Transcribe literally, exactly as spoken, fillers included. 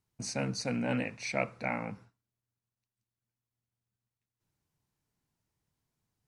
Cents and then it shut down.